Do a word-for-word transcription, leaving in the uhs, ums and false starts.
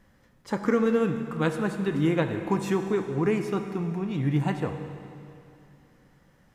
자, 그러면은 그 말씀하신 대로 이해가 돼요. 그 지역구에 오래 있었던 분이 유리하죠.